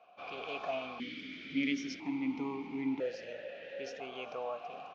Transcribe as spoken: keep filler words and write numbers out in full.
के एक मिरे सिस्टम में दो विंडोज़ है, इसलिए ये दो आते हैं।